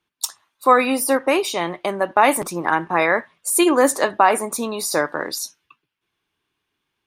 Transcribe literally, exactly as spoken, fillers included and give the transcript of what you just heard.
For usurpation in the Byzantine Empire, see List of Byzantine usurpers.